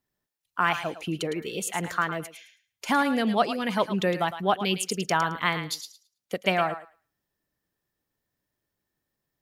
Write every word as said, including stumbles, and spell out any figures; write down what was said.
I help you do this, and kind of telling them what you want to help them do, like what needs to be done, and that they're